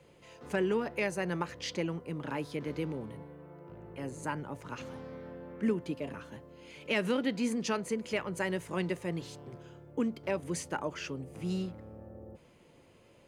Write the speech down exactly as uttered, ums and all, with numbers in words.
verlor er seine Machtstellung im Reiche der Dämonen. Er sann auf Rache, blutige Rache. Er würde diesen John Sinclair und seine Freunde vernichten. Und er wusste auch schon, wie